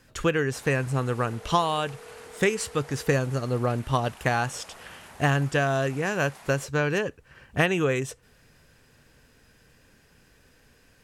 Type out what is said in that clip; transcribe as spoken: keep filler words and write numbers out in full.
Twitter is Fans on the Run Pod. Facebook is Fans on the Run Podcast. And, uh, yeah, that's, that's about it. Anyways,